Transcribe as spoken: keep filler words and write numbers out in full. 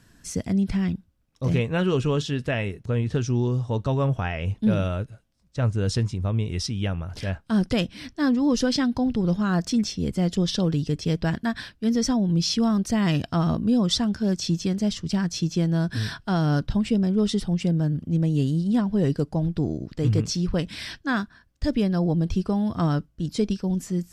是 anytime。OK， 那如果说是在关于特殊或高关怀的、嗯这样子的申请方面也是一样嘛？对啊、呃，对。那如果说像攻读的话，近期也在做受理一个阶段。那原则上我们希望在呃没有上课期间，在暑假期间呢，嗯、呃，同学们弱势同学们，你们也一样会有一个攻读的一个机会。嗯、那特别呢，我们提供呃比最低工资